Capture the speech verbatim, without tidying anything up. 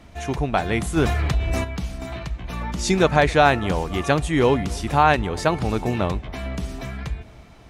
触控板类似。新的拍摄按钮也将具有与其他按钮相同的功能。